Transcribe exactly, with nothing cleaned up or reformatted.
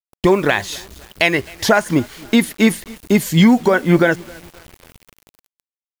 Don't rush. And uh, trust me, if if if you go, you're gonna